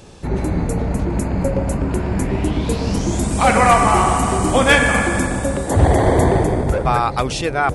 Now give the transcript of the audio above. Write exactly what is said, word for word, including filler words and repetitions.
Panorama honeta! Ba, hause da